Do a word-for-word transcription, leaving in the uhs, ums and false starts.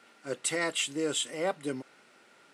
attach this abdomen